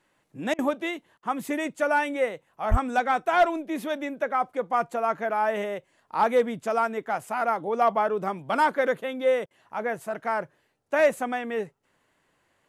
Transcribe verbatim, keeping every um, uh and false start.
नहीं होती, हम सीरीज चलाएंगे और हम लगातार उनतीसवें दिन तक आपके पास चलाकर आए हैं, आगे भी चलाने का सारा गोला बारूद हम बना कर रखेंगे। अगर सरकार तय समय में